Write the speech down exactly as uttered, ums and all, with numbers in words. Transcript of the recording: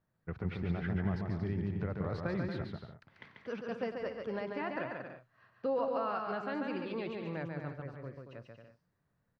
В том числе наши немецкие зрители литературы остаются. Что же касается кинотеатра, то а, на самом деле я не очень понимаю, что там происходит сейчас.